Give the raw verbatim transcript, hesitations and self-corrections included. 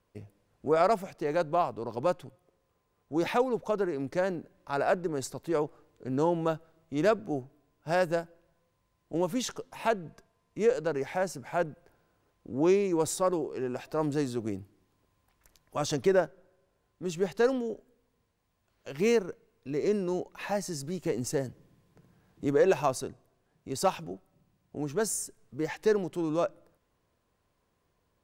ويعرفوا احتياجات بعض ورغباتهم، ويحاولوا بقدر الإمكان على قد ما يستطيعوا إن هم يلبوا هذا. ومفيش حد يقدر يحاسب حد ويوصلوا إلى الاحترام زي الزوجين، وعشان كده مش بيحترموا غير لأنه حاسس بيه كإنسان. يبقى إيه اللي حاصل؟ يصاحبه، ومش بس بيحترموا طول الوقت،